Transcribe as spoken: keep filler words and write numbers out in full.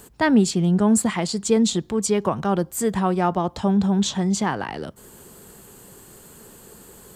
但米其林公司还是坚持不接广告的自掏腰包通通撑下来了。